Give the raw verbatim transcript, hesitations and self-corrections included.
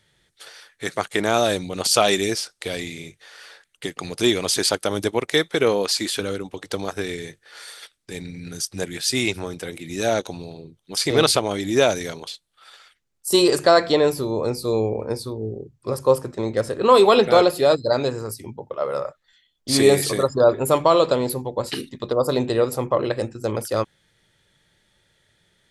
Es más que nada en Buenos Aires, que hay, que como te digo, no sé exactamente por qué, pero sí suele haber un poquito más de, de nerviosismo, intranquilidad, como, como sí, menos Sí. amabilidad, digamos. Sí, es cada quien en su, en su, en su, las cosas que tienen que hacer. No, igual en todas Claro. las ciudades grandes es así un poco, la verdad. Y vivir en Sí, sí. otra ciudad. En San Pablo también es un poco así. Tipo, te vas al interior de San Pablo y la gente es demasiado.